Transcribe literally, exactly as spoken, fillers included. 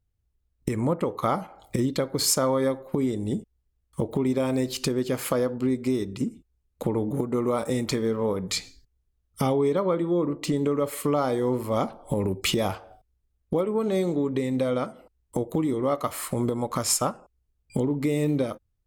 Emmotoka eyita ku ssaawa ya Queen okuliraana ekitebe kya Fire Brigade ku luguudo lwa Entebbe Road. Awo era waliwo olutindo lwa flyover olupya. Waliwo n'enguudo endala okuli olw'Akafumbe Mukasa olugenda